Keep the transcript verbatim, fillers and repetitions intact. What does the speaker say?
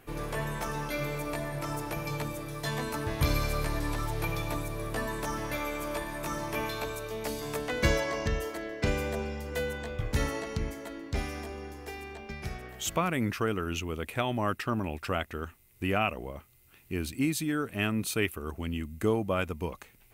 Spotting trailers with a Kalmar terminal tractor, the Ottawa, is easier and safer when you go by the book.